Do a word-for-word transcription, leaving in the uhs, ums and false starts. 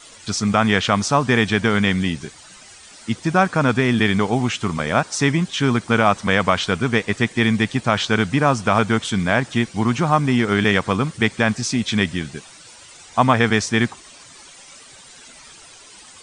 açısından yaşamsal derecede önemliydi. İktidar kanadı ellerini ovuşturmaya, sevinç çığlıkları atmaya başladı ve eteklerindeki taşları biraz daha döksünler ki, vurucu hamleyi öyle yapalım, beklentisi içine girdi. Ama hevesleri